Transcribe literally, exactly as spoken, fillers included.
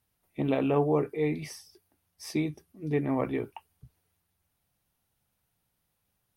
En la Lower East Side de Nueva York.